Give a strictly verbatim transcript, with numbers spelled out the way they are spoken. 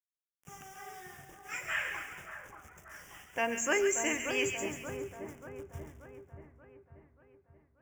Танцуем все вместе.